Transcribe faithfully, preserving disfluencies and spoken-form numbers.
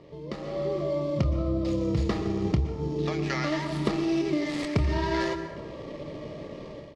Sunshine.